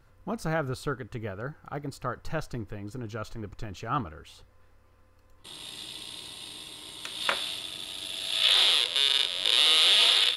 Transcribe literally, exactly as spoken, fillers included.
Once I have the circuit together, I can start testing things and adjusting the potentiometers.